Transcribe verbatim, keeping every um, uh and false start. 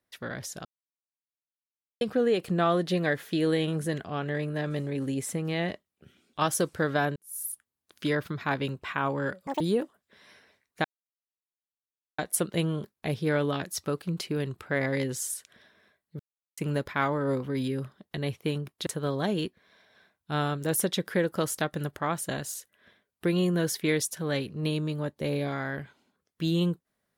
for ourselves. I think really acknowledging our feelings and honoring them and releasing it also prevents fear from having power over you. That, that's something I hear a lot spoken to in prayer, is releasing the power over you. And I think just to the light, um, that's such a critical step in the process. Bringing those fears to light, naming what they are, being